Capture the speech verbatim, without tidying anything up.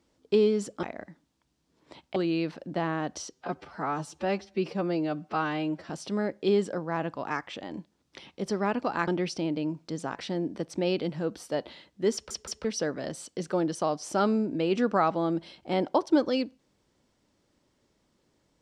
is higher. I believe that a prospect becoming a buying customer is a radical action. It's a radical act understanding design that's made in hopes that this service is going to solve some major problem and ultimately